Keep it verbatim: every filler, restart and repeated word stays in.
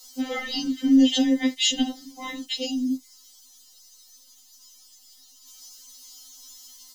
varying from the direction of working.